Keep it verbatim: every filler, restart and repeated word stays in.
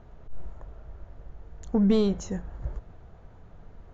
убейте